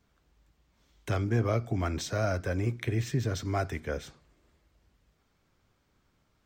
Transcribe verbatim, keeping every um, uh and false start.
També va començar a tenir crisis asmàtiques.